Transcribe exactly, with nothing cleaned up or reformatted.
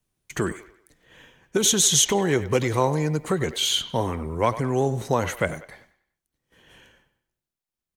History. This is the story of Buddy Holly and the Crickets on Rock and Roll Flashback.